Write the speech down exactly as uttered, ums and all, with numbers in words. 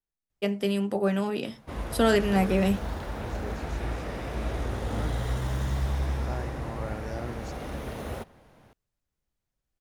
que han tenido un poco de novia. Eso no tiene nada que ver. Ay, no, de verdad,